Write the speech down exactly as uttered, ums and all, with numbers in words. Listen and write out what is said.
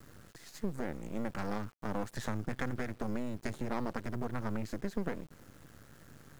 Τι συμβαίνει, είναι καλά, αρρώστησαν, έκανε περιτομή και έχει ράματα και δεν μπορεί να γαμίσει, τι συμβαίνει?